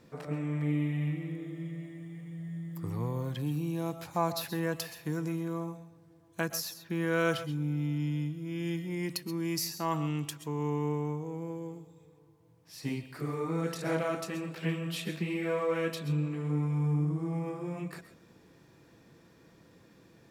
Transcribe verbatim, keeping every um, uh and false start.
Gloria Patri et Filio et Spiritui Sancto, sicut erat in principio et nunc